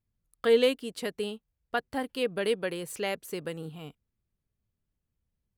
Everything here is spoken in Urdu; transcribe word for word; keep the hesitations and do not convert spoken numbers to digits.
قلعے کی چھتیں پتھر کے بڑے بڑے سلیب سے بنی ہیں۔